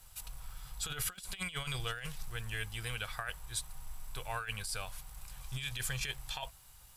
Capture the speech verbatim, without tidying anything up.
So the first thing you want to learn when you're dealing with the heart is to orient yourself. You need to differentiate pop